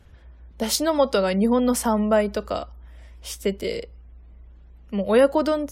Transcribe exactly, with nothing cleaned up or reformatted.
だしの素が日本のさんばいとかしてて、もう親子丼